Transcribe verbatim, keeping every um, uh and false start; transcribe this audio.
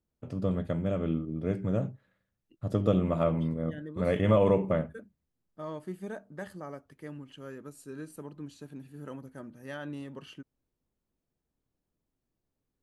هتفضل مكملة بالريتم ده، هتفضل مح- م- يعني بص، منيمة في أوروبا في يعني. فرق اه في فرق داخله على التكامل شويه، بس لسه برضو مش شايف ان في فرق متكامله، يعني برشلونه